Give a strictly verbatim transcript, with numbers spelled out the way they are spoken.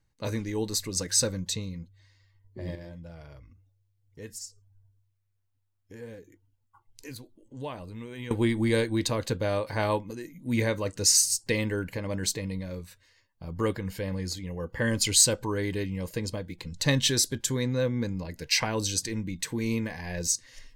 I think the oldest was like seventeen. And um, it's uh, it's wild. And you know, we we uh, we talked about how we have like the standard kind of understanding of uh, broken families, you know, where parents are separated. You know, things might be contentious between them, and like the child's just in between as